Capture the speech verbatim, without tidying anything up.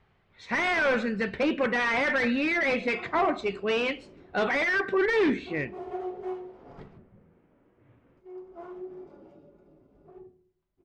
Thousands of people die every year as a consequence of air pollution.